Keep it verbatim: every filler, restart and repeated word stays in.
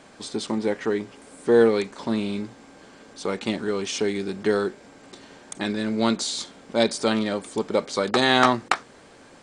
This one's actually fairly clean, so I can't really show you the dirt. And then once that's done, you know, flip it upside down,